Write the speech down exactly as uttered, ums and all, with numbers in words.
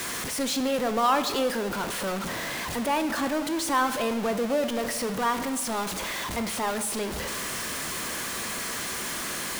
So she made a large acorn cupful, and then cuddled herself in where the wood looked so black and soft, and fell asleep.